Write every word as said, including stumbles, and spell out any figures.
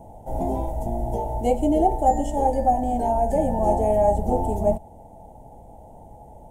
দেখে নিলেন কত সহজে বানিয়ে নেওয়া যায় এই মজার রাজভোগ কিংবা